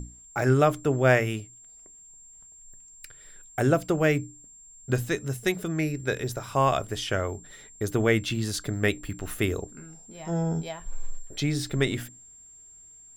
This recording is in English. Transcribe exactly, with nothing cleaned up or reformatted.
I loved the way. I loved the way. The th- the thing for me that is the heart of the show is the way Jesus can make people feel. Mm, yeah, mm. yeah. Jesus can make you. F-